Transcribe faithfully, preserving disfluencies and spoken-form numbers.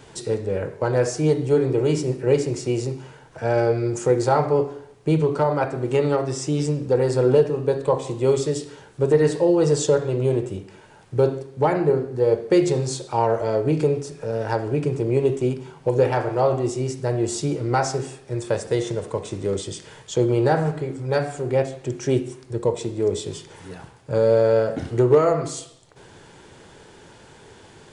There. When I see it during the racing, racing season, um, for example, people come at the beginning of the season, there is a little bit coccidiosis, but there is always a certain immunity. But when the, the pigeons are uh, weakened, uh, have a weakened immunity, or they have another disease, then you see a massive infestation of coccidiosis. So we never, never forget to treat the coccidiosis. Yeah. Uh, the worms.